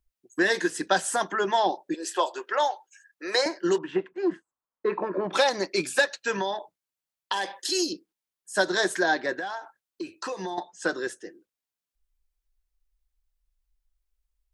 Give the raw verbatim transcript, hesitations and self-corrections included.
vous verrez que ce n'est pas simplement une histoire de plan, mais l'objectif est qu'on comprenne exactement à qui s'adresse la Haggadah et comment s'adresse-t-elle.